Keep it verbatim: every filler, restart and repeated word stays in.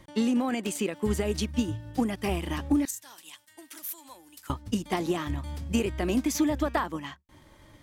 Limone di Siracusa E G P. Una terra, una storia, un profumo unico, italiano, direttamente sulla tua tavola.